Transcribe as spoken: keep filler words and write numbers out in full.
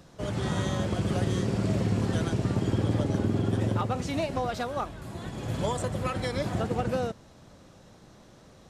Lebih maju lagi hujanan depannya. Abang sini bawa siapa bang? Bawa satu keluarga nih. Satu keluarga.